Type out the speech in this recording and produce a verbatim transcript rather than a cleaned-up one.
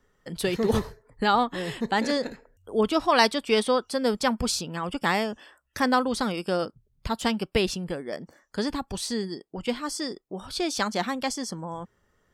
人最多然后反正就是我就后来就觉得说真的这样不行啊，我就赶快看到路上有一个他穿一个背心的人，可是他不是，我觉得他是，我现在想起来他应该是什么